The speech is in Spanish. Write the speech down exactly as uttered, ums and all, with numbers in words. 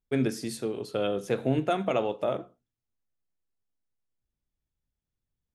indeciso, o sea, ¿se juntan para votar?